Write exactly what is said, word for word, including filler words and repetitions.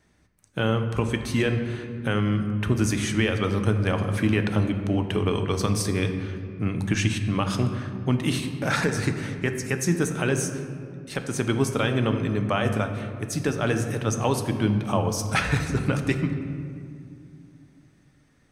äh, profitieren, ähm, tun sie sich schwer. Also, also könnten sie auch Affiliate-Angebote oder, oder sonstige äh, Geschichten machen. Und ich, also jetzt, jetzt sieht das alles, ich habe das ja bewusst reingenommen in den Beitrag, jetzt sieht das alles etwas ausgedünnt aus. Also nachdem